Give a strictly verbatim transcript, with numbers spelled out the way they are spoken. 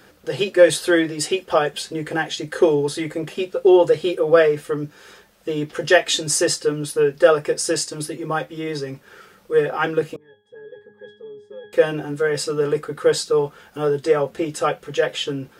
the heat goes through these heat pipes and you can actually cool, so you can keep the, all the heat away from the projection systems, the delicate systems that you might be using. Where I'm looking at uh, liquid crystal and silicon and various other liquid crystal and other D L P type projection